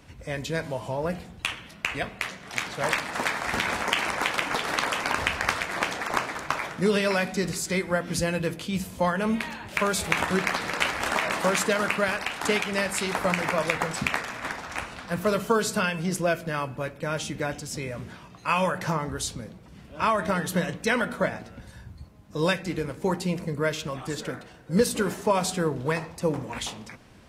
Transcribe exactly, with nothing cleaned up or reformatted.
And Jeanette Mahalik. Yep, that's right. Newly elected State Representative Keith Farnham, first, first Democrat taking that seat from Republicans. And for the first time, he's left now, but gosh, you got to see him. Our congressman, our congressman, a Democrat, elected in the fourteenth Congressional District, Mister Foster went to Washington.